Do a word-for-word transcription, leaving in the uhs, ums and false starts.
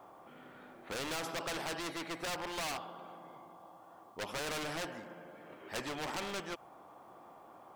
فإن أصدق الحديث كتاب الله، وخير الهدي هدي محمد